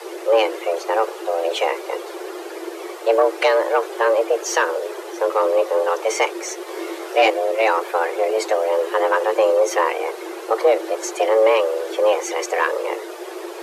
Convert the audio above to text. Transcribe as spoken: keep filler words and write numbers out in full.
Mer finns det råttor i köket. I boken Råttan i pizzan, som kom nittonhundraåttiosex, redogjorde jag för hur historien hade vandrat in i Sverige och knutits till en mängd kinesrestauranger.